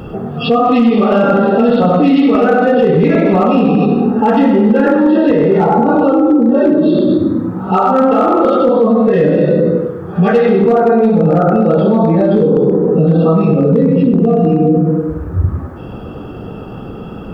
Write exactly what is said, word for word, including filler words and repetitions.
સતીજી મહારાજ અને સતીજી મહારાજ છે હે સ્વામી આ જે મુંડાયું છે ને એ આપણા તરફ મુંડાયું છે આપણા તરફ રસ્તો પહોંચે માટે કૃપા કરી મહારાજની વચમાં બિરાજો અને સ્વામી હૃદયથી ઉભા થઈ